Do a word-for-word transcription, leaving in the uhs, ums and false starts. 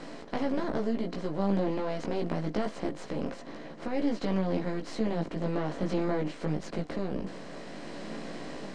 I have not alluded to the well-known noise made by the Death's Head Sphinx, for it is generally heard soon after the moth has emerged from its cocoon.